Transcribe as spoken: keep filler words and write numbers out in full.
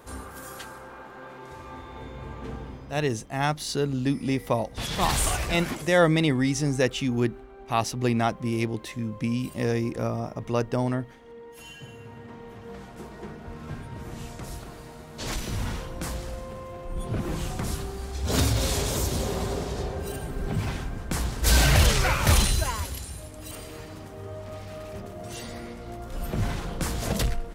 That is absolutely false. False. And there are many reasons that you would possibly not be able to be a, uh, a blood donor.